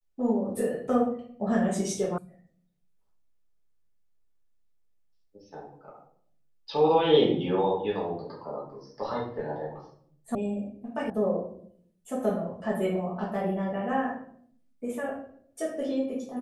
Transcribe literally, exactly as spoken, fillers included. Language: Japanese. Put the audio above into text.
もうずっとお話ししてます。ですね、なんか、ちょうどいい湯を、湯の温度とかだとずっと入ってられます。そうで、やっぱりと外の風も当たりながら、でさ、ちょっと冷えてきた